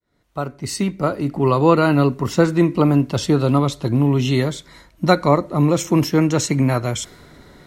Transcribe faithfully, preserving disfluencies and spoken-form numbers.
Participa i col·labora en el procés d'implementació de noves tecnologies d'acord amb les funcions assignades.